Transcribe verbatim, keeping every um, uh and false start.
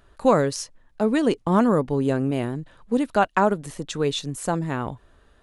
Of course, a really honorable young man would have got out of the situation somehow.